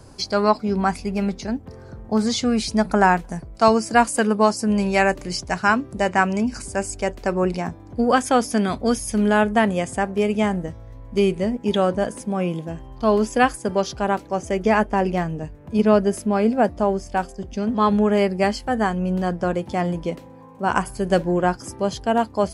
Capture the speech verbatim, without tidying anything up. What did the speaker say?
tovoq yuvmasligim uchun o'zi shu ishni qilardi. Tovus raqsi libosimning yaratilishida ham dadamning hissasi katta bo'lgan. U asosini o'z simlaridan yasab bergandi, deydi Iroda Ismoilova. Tovus raqsi boshqa raqqosaga atalgandi. Iroda Ismoilova tovus raqsi uchun Ma'mura Ergashevadan minnatdor ekanligi va aslida bu raqs boshqa raqqos